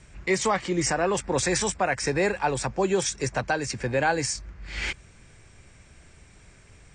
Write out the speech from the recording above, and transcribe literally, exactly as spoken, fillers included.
Eso agilizará los procesos para acceder a los apoyos estatales y federales.